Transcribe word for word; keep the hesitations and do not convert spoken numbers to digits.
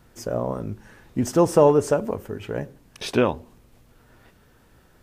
Sell, and you'd still sell the subwoofers, right? Still.